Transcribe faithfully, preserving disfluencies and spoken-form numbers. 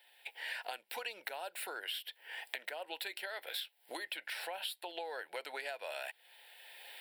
on putting God first, and God will take care of us. We're to trust the Lord, whether we have a